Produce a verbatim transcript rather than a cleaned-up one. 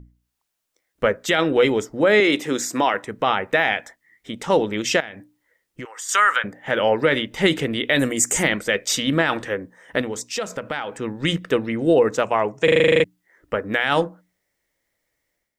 But Jiang Wei was way too smart to buy that. He told Liu Shan, "Your servant had already taken the enemy's camps at Qi Mountain and was just about to reap the rewards of our victory. But now